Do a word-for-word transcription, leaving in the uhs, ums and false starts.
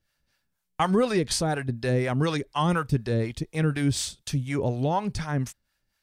I'm really excited today. I'm really honored today to introduce to you a longtime